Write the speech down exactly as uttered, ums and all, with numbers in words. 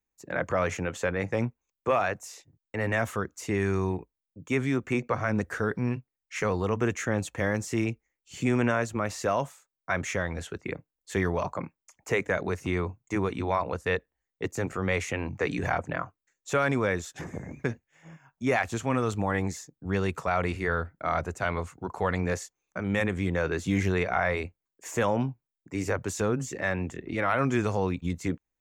and I probably shouldn't have said anything, but in an effort to give you a peek behind the curtain, show a little bit of transparency, humanize myself, I'm sharing this with you. So you're welcome. Take that with you. Do what you want with it. It's information that you have now. So anyways, yeah, just one of those mornings, really cloudy here uh, at the time of recording this. And many of you know this. Usually I film these episodes and, you know, I don't do the whole YouTube